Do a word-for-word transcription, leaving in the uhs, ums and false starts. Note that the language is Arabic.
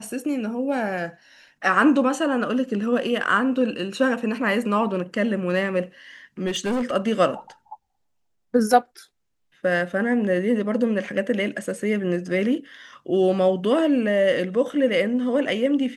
حسسني ان هو عنده مثلا اقولك اللي هو ايه عنده ال- الشغف ان احنا عايز نقعد ونتكلم ونعمل، مش نازل تقضي غرض. بالظبط. ف- فانا من دي, دي برضو من الحاجات اللي هي الاساسيه بالنسبه لي. وموضوع ال- البخل، لان هو الايام دي